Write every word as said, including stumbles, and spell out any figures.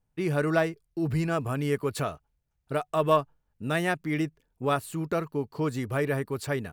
टीहरूलाई उभिन भनिएको छ र अब नयाँ पीडित वा सुटरको खोजी भइरहेको छैन।